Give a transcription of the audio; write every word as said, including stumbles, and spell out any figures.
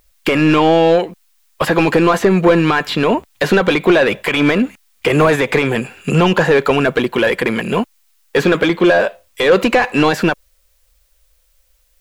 que no, o sea, como que no hacen buen match, ¿no? Es una película de crimen que no es de crimen. Nunca se ve como una película de crimen, ¿no? Es una película erótica, no es una